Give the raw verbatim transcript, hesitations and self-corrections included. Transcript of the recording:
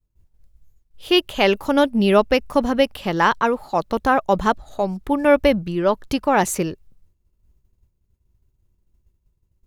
সেই খেলখনত নিৰপেক্ষভাৱে খেলা আৰু সততাৰ অভাৱ সম্পূৰ্ণৰূপে বিৰক্তিকৰ আছিল।